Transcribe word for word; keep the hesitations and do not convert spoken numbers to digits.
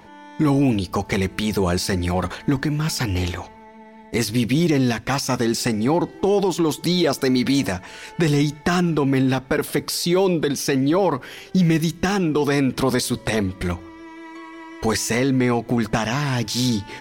Lo único que le pido al Señor, lo que más anhelo, es vivir en la casa del Señor todos los días de mi vida, deleitándome en la perfección del Señor y meditando dentro de su templo. Pues Él me ocultará allí